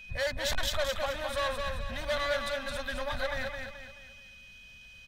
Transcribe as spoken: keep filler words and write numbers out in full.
এই বিশেষ করে পানীয় জল নিবারণের জন্য যদি নোয়াখালীর